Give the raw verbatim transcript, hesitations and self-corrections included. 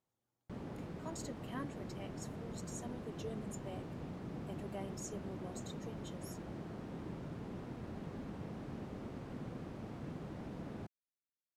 Constant counterattacks forced some of the Germans back and regained several lost trenches.